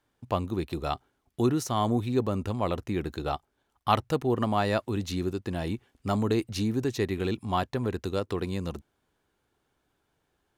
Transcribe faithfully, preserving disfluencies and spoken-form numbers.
പങ്കുവയ്ക്കുക, ഒരു സാമൂഹിക ബന്ധം വളർത്തിയെടുക്കുക, അർത്ഥപൂർണ്ണമായ ഒരു ജീവിതത്തിനായി നമ്മുടെ ജീവിതചര്യകളിൽ മാറ്റം വരുത്തുക തുടങ്ങിയ നിർ